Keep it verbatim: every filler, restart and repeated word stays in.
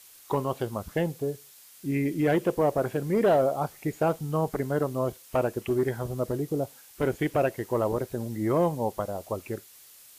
conoces más gente y, y ahí te puede aparecer, mira, haz- quizás no, primero no es para que tú dirijas una película, pero sí para que colabores en un guión o para cualquier